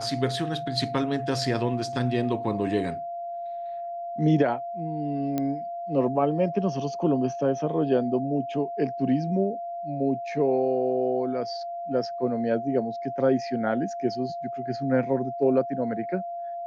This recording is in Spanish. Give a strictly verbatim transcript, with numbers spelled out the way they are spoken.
inversiones principalmente hacia dónde están yendo cuando llegan? Mira, mm, normalmente nosotros Colombia está desarrollando mucho el turismo, mucho las, las economías, digamos que tradicionales, que eso es, yo creo que es un error de toda Latinoamérica.